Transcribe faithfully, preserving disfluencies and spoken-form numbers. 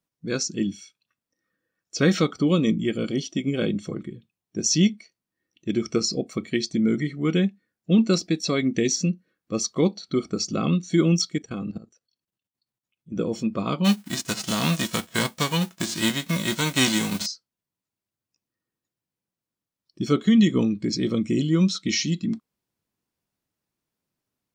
Vers elf. Zwei Faktoren in ihrer richtigen Reihenfolge. Der Sieg, der durch das Opfer Christi möglich wurde, und das Bezeugen dessen, was Gott durch das Lamm für uns getan hat. In der Offenbarung ist das Lamm die Verkörperung des ewigen Evangeliums. Die Verkündigung des Evangeliums geschieht im